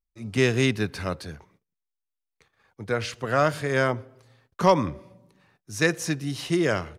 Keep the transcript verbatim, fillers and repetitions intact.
geredet hatte. Und da sprach er: Komm, setze dich her,